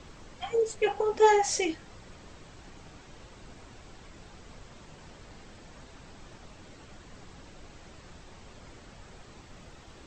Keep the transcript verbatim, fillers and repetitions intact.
É isso que acontece.